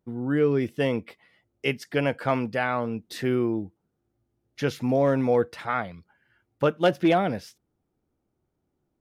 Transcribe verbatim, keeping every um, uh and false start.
really think it's going to come down to just more and more time. But let's be honest.